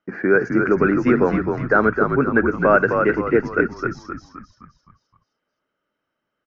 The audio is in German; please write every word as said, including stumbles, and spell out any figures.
Hierfür ist die Globalisierung die damit verbundene Gefahr des Identitätsverlustes.